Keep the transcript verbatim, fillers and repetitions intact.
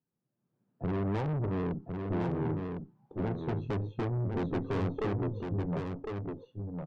Elle est membre de l'association des décorateurs de cinéma.